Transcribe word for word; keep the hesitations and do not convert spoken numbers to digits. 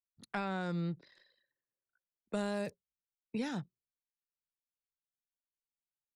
Um, but yeah.